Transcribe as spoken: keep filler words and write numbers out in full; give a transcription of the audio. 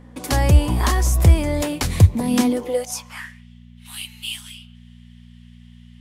Твои остыли, но я люблю тебя.